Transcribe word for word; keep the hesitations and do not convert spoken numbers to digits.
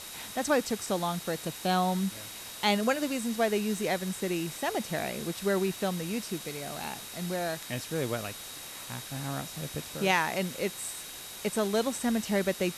That's why it took so long for it to film. Yeah. And one of the reasons why they use the Evans City Cemetery, which where we filmed the YouTube video at, and where and it's really what like half an hour outside of Pittsburgh. Yeah, and it's it's a little cemetery, but they